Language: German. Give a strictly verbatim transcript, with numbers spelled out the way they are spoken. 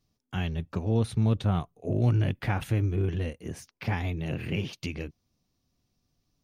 Eine Großmutter ohne Kaffeemühle ist keine richtige